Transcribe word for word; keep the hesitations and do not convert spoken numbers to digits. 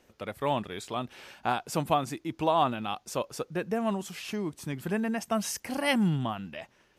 från Ryssland äh, som fanns i, i planerna, så, så det, det var nog så sjukt snyggt, för den är nästan skrämmande